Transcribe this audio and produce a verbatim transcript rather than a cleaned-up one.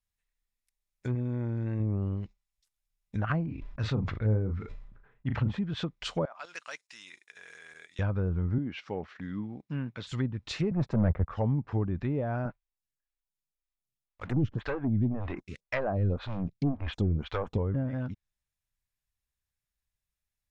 Øh, nej, altså øh, i princippet så tror jeg aldrig rigtigt, øh, jeg har været nervøs for at flyve. Mm. Altså du ved, det tætteste man kan komme på det, det er, og det er måske stadigvæk i virkeligheden det aller, aller sådan enkeltstående største øjeblik. Ja, ja.